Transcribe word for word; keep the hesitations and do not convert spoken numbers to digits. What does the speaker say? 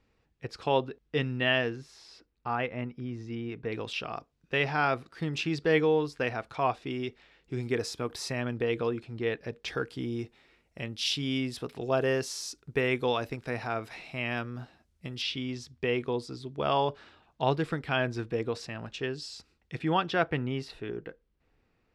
It's called Inez, I N E Z Bagel Shop. They have cream cheese bagels. They have coffee. You can get a smoked salmon bagel. You can get a turkey and cheese with lettuce bagel. I think they have ham and cheese bagels as well. All different kinds of bagel sandwiches. If you want Japanese food,